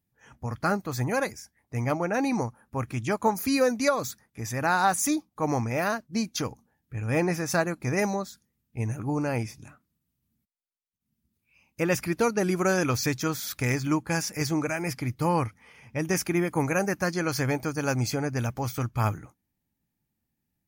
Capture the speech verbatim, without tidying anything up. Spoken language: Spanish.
Por tanto, señores, tengan buen ánimo, porque yo confío en Dios, que será así como me ha dicho, pero es necesario que demos en alguna isla. El escritor del libro de los Hechos, que es Lucas, es un gran escritor. Él describe con gran detalle los eventos de las misiones del apóstol Pablo.